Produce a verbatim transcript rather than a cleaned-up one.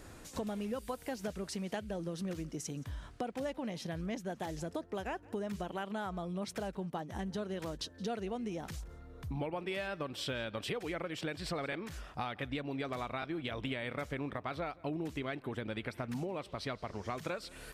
com a millor podcast de proximitat del dos mil vint-i-cinc. Per poder conèixer en més detalls de tot plegat, podem parlar-ne amb el nostre company, en Jordi Roig. Jordi, bon dia. Molt bon dia. Doncs, eh, doncs sí, avui a Ràdio Silenci celebrem aquest Dia Mundial de la Ràdio i el Dia R fent un repàs a un últim any que us hem de dir que ha estat molt especial per nosaltres.